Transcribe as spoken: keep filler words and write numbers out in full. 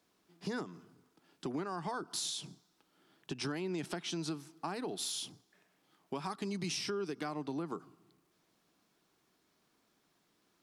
him, to win our hearts, to drain the affections of idols. Well, how can you be sure that God will deliver?